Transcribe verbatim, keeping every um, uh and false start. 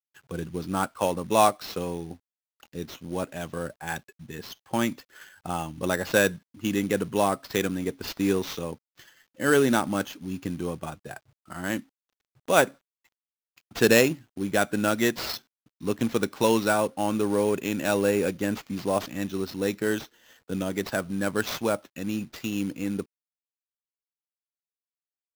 but it was not called a block, so it's whatever at this point. Um, but like I said, he didn't get the block, Tatum didn't get the steal, so really not much we can do about that. All right. But today we got the Nuggets looking for the closeout on the road in L A against these Los Angeles Lakers. The Nuggets have never swept any team in the